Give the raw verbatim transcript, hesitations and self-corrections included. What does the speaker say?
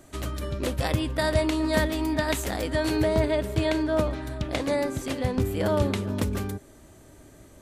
Mi carita de niña linda se ha ido envejeciendo en el silencio.